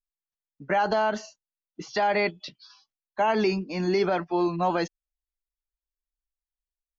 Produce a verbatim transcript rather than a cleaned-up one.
Brothers studied curling in Liverpool, Nova Scotia.